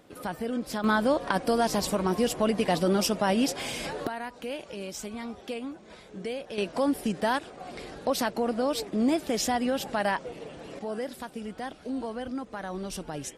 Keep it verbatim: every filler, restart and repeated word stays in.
Facer un chamado a todas as formacións políticas do noso país para que eh, señan quen de eh, concitar os acordos necesarios para poder facilitar un goberno para o noso país.